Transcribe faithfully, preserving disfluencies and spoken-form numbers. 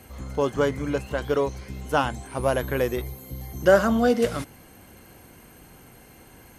پوځ وايي نولس ترهګرو ځان حواله کړی دی. دا هم وایي د